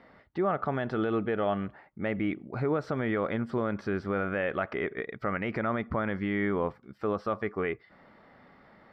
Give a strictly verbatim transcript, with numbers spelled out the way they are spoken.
Do you want to comment a little bit on maybe who are some of your influences, whether they're like from an economic point of view or philosophically?